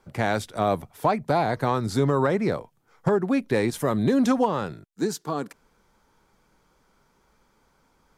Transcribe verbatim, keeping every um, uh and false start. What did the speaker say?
Podcast of Fight Back on Zoomer Radio. Heard weekdays from noon to one. This podcast.